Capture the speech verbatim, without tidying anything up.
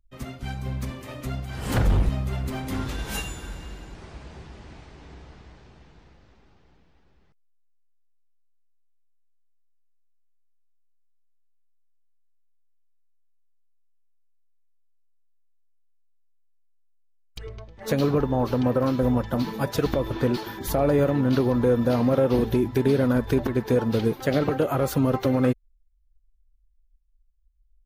செங்கல்பட்டு மாவட்டம் மதுராந்தகம் வட்டம் அச்சிறுப்பாக்கத்தில் சாலையோரம் நின்று கொண்டிருந்த அமரர் ஊர்தி திடீரென தீப்பிடித்து இருந்தது. செங்கல்பட்டு அரசு மருத்துவமனை